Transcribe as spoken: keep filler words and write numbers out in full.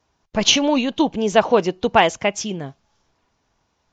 Почему YouTube не заходит, тупая скотина?